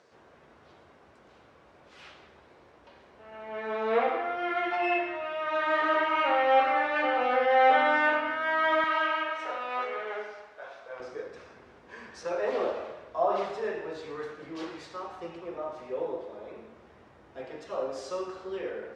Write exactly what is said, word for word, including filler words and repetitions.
So anyway, all you did was you were you, were, you stopped thinking about viola playing. I could tell, it was so clear.